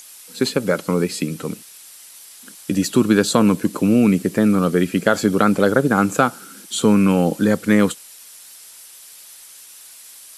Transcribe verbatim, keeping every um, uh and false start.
se si avvertono dei sintomi. I disturbi del sonno più comuni che tendono a verificarsi durante la gravidanza sono le apnee